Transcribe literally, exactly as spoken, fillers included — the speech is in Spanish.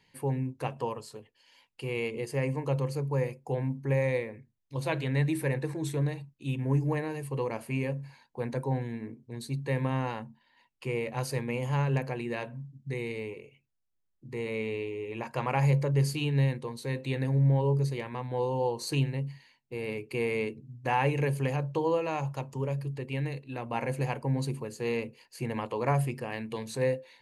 iPhone catorce, que ese iPhone catorce pues cumple, o sea, tiene diferentes funciones y muy buenas de fotografía, cuenta con un sistema que asemeja la calidad de, de las cámaras estas de cine, entonces tiene un modo que se llama modo cine. Eh, que da y refleja todas las capturas que usted tiene, las va a reflejar como si fuese cinematográfica. Entonces,